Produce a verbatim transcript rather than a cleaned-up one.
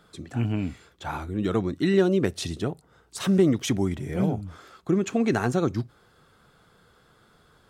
음흠. 자, 그럼 여러분 일 년이 며칠이죠? 삼백육십오 일이에요. 음. 그러면 총기 난사가 육